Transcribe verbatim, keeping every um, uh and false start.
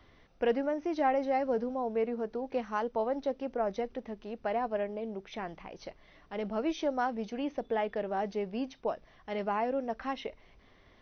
પ્રદ્યુમનસિંહ જાડેજાએ વધુમાં ઉમેર્યું હતું કે હાલ પવનચક્કી પ્રોજેક્ટ થકી પર્યાવરણને નુકસાન થાય છે અને ભવિષ્યમાં વીજળી સપ્લાય કરવા જે વીજ પોલ અને વાયરો નખાશે